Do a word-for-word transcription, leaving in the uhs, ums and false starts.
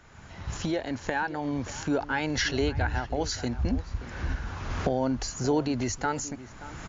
vier Entfernungen für einen Schläger herausfinden und so die Distanzen